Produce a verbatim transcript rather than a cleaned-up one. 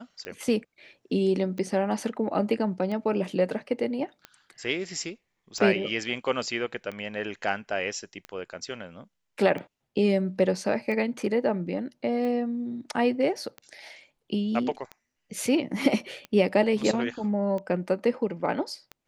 Sí. Sí, y le empezaron a hacer como anticampaña por las letras que tenía, Sí, sí, sí. O sea, pero y es bien conocido que también él canta ese tipo de canciones, ¿no? claro, em, pero sabes que acá en Chile también em, hay de eso. ¿A Y poco? sí, y acá les No llaman sabía. como cantantes urbanos.